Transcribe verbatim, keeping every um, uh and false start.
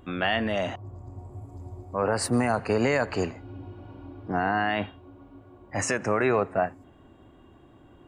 मैंने और रस्में अकेले अकेले नहीं, ऐसे थोड़ी होता है।